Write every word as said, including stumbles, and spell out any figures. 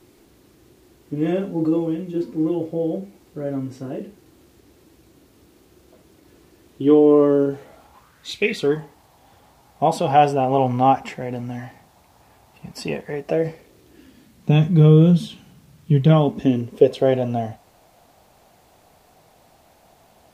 And then it will go in just a little hole right on the side. Your spacer also has that little notch right in there. You can see it right there. That goes, your dowel pin fits right in there.